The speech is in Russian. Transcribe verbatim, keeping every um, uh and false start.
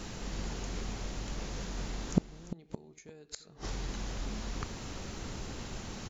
Не получается.